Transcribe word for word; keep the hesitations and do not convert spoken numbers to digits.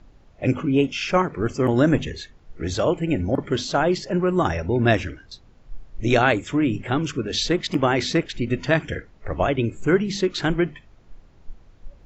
and create sharper thermal images, resulting in more precise and reliable measurements. The i three comes with a sixty by sixty detector, providing thirty-six hundred